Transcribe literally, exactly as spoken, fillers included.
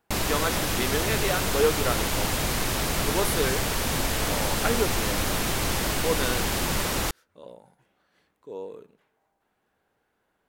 명하신 계명에 대한 거역이라는 것, 그것을 어, 알려주는 또는 어, 그